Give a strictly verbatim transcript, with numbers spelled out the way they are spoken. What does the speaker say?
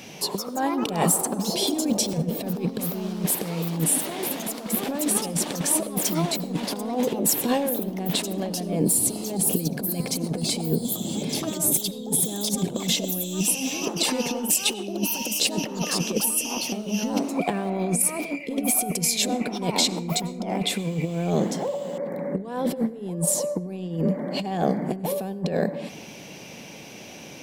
To remind guests of the purity of the fabric pavilion experience, the process proximity to the awe-inspiring natural elements seamlessly connecting the two. The soothing sounds of ocean waves, the trickling streams, the chirping crickets, and the howling owls elicit a strong connection to the natural world. While the winds, rain, hail, and thunder